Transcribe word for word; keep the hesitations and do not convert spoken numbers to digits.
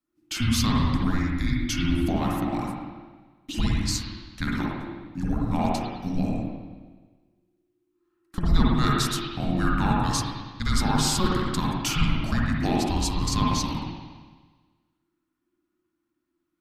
two seven three eight two five five. Please, get help. You are not alone. Coming up next on Weird Darkness, it is our second of two creepypastas in this episode.